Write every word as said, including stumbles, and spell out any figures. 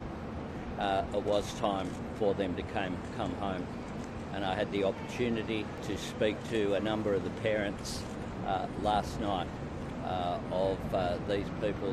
uh, it was time for them to come, come home. And I had the opportunity to speak to a number of the parents uh, last night uh, of uh, these people